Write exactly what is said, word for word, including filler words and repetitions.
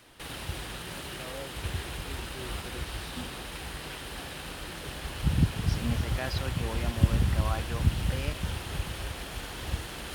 En ese caso yo voy a mover caballo B